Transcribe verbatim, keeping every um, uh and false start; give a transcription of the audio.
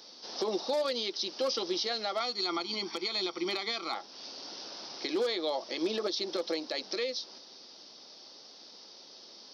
Fue un joven y exitoso oficial naval de la Marina Imperial en la Primera Guerra, que luego, en mil novecientos treinta y tres,